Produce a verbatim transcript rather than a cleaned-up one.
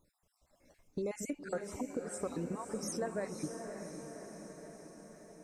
Les écoles francophones Maurice Lavallée.